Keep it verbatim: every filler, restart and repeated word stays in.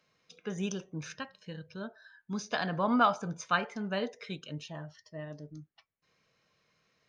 besiedelten Stadtviertel musste eine Bombe aus dem Zweiten Weltkrieg entschärft werden.